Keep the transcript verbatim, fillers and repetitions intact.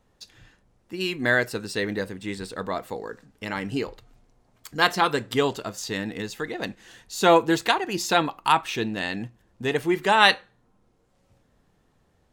the merits of the saving death of Jesus are brought forward, and I'm healed. That's how the guilt of sin is forgiven. So there's got to be some option then that if we've got